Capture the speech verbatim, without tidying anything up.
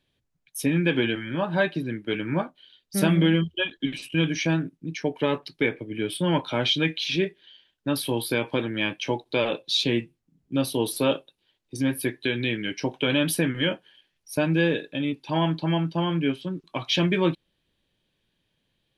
Senin de bölümün var, herkesin bir bölümü var. Hı Sen hı. bölümüne üstüne düşeni çok rahatlıkla yapabiliyorsun ama karşındaki kişi nasıl olsa yaparım yani çok da şey nasıl olsa hizmet sektöründeyim diyor. Çok da önemsemiyor. Sen de hani tamam tamam tamam diyorsun. Akşam bir